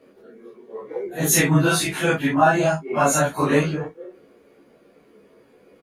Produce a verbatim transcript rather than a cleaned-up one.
El segundo ciclo de primaria pasa al colegio.